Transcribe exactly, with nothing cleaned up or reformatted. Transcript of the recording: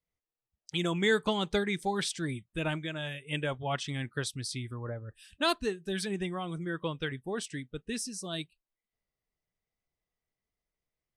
you know, Miracle on thirty-fourth Street that I'm going to end up watching on Christmas Eve or whatever. Not that there's anything wrong with Miracle on thirty-fourth Street, but this is like,